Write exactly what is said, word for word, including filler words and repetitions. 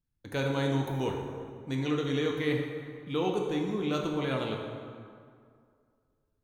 അക്കാര്യമായി നോക്കുമ്പോൾ നിങ്ങളുടെ വിലയൊക്കെ ലോകത്തെങ്ങും ഇല്ലാത്ത പോലെയാണല്ലോ.